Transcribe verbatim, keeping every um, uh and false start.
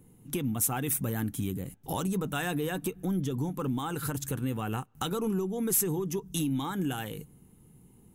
के मसारिफ बयान किए गए और ये बताया गया कि उन जगहों पर माल खर्च करने वाला अगर उन लोगों में से हो जो ईमान लाए